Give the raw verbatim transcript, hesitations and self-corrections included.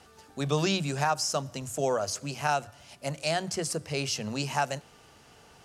We believe you have something for us. We have an anticipation. We have an